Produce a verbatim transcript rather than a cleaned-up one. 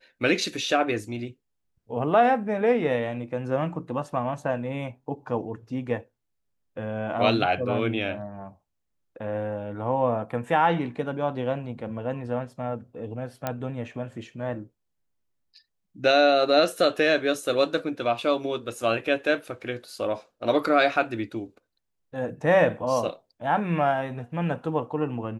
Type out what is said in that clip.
مالكش في الشعب يا زميلي؟ والله يا ابني ليا يعني، كان زمان كنت بسمع مثلا ايه اوكا واورتيجا. آه، او ولع مثلا الدنيا. آه، آه، اللي هو كان في عيل كده بيقعد يغني، كان مغني زمان اسمها اغنيه اسمها الدنيا شمال في شمال. ده ده يا اسطى تاب يا اسطى، الواد ده كنت بعشقه موت، بس بعد كده تاب فكرهته الصراحه. انا بكره اي حد بيتوب. آه، تاب. الص- اه يا عم، نتمنى التوبه لكل